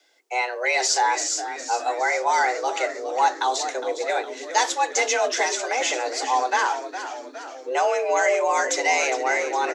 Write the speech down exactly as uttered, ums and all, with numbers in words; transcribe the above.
and reassess uh, where you are and look at what else could we be doing. That's what digital transformation is all about. Knowing where you are today and where you want to